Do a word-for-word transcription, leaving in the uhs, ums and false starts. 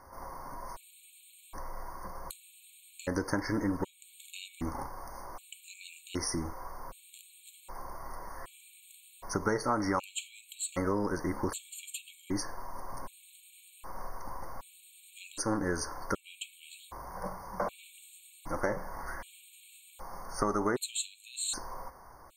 and detention in A C. So based on geometry, angle is equal to these. This one is the okay. So the way